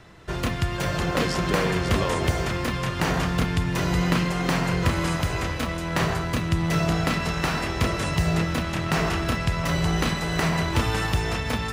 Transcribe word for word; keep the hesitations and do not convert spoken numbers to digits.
as the day is long.